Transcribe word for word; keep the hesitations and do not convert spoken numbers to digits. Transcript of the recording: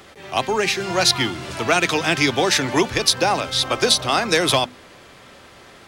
Operation Rescue with the radical anti-abortion group hits Dallas, but this time there's a...